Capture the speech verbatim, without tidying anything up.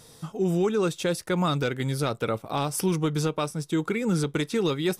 Уволилась часть команды организаторов, а Служба безопасности Украины запретила въезд